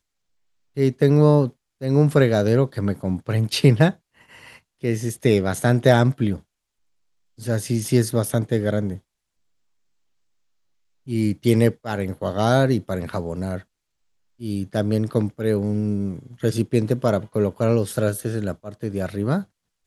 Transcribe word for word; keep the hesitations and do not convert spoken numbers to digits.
Sí, tengo, tengo un fregadero que me compré en China, que es este bastante amplio. O sea, sí, sí es bastante grande. Y tiene para enjuagar y para enjabonar. Y también compré un recipiente para colocar los trastes en la parte de arriba.